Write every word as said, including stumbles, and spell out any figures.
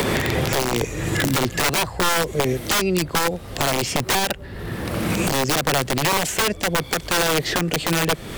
eh, del trabajo eh, técnico para licitar, y para tener la oferta por parte de la Dirección Regional de